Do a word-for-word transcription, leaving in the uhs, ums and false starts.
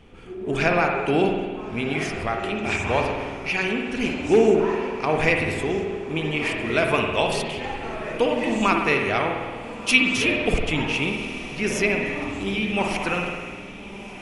O relator, ministro Joaquim Barbosa, já entregou ao revisor, ministro Lewandowski, todo o material, tintim por tintim, dizendo e mostrando